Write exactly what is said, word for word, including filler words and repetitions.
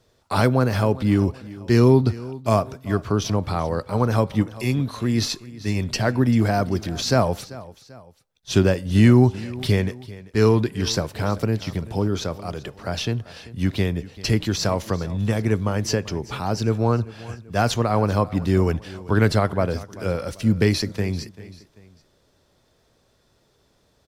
I want to help you build up your personal power. I want to help you increase the integrity you have with yourself so that you can build your self-confidence. You can pull yourself out of depression. You can take yourself from a negative mindset to a positive one. That's what I want to help you do. And we're going to talk about a, a few basic things